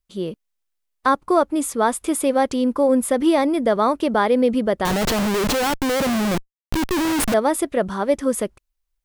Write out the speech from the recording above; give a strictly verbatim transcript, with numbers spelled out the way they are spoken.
चाहिए। आपको अपनी स्वास्थ्य सेवा टीम को उन सभी अन्य दवाओं के बारे में भी बताना चाहिए जो आप ले रहे हैं, क्योंकि वे इस दवा से प्रभावित हो सकती हैं।